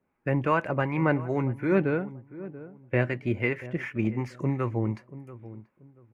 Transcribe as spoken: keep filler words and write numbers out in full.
Wenn dort aber niemand wohnen würde, wäre die Hälfte Schwedens unbewohnt.